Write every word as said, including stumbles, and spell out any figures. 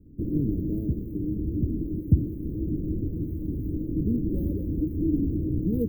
He said, you